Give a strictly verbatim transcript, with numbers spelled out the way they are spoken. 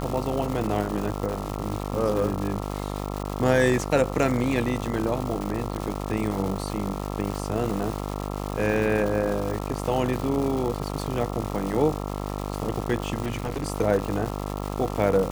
A famosa One Man Army, né, cara? Uhum. Mas, cara, pra mim ali, de melhor momento que eu tenho, assim, pensando, né? É questão ali do... Não sei se você já acompanhou, história competitiva de Counter-Strike, né? Pô, cara,